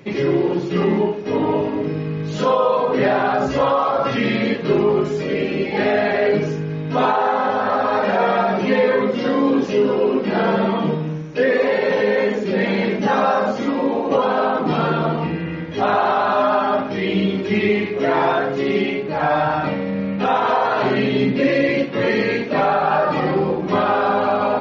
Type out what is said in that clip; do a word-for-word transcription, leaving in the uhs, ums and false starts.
Sobre as sortes dos fiéis, para que o justo não estenda sua mão, a fim de praticar a iniquidade.